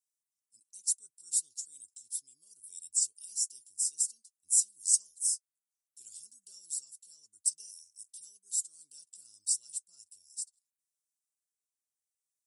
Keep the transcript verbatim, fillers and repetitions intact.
An expert personal trainer keeps me motivated, so I stay consistent and see results. Get one hundred dollars off Caliber today at caliber strong dot com slash podcast.